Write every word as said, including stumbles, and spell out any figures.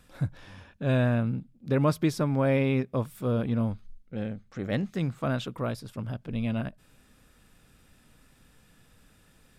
um, there must be some way of, uh, you know, uh, preventing financial crisis from happening. And I,